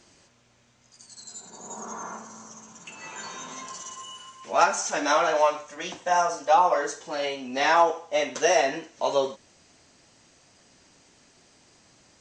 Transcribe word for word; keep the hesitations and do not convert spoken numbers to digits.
Last time out, I won three thousand dollars playing Now and Then, although